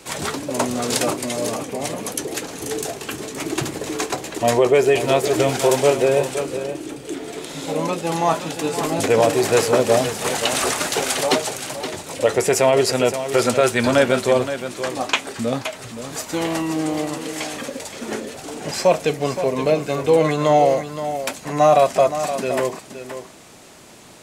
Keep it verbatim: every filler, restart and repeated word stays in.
am analizat până la actuală. Mai vorbesc de aici dumneavoastră de un porumbel de... Un porumbel de Matis de Sămet. De Matis de Sămet, da. Dacă sunteți amabil să ne prezentați din mână, eventual. Da. Da? Este un, un foarte bun porumbel. Din două mii nouă n-a ratat deloc.